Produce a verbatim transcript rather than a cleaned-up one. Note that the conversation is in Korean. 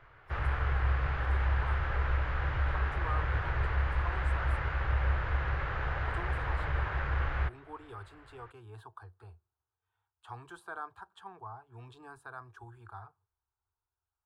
몽골이 여진 지역에 예속할 때 정주 사람 탁청과 용진현 사람 조휘가